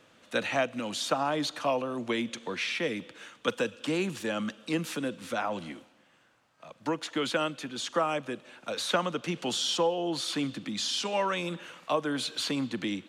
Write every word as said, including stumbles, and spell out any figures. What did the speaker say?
that had no size, color, weight, or shape, but that gave them infinite value. Uh, Brooks goes on to describe that uh, some of the people's souls seemed to be soaring, others seemed to be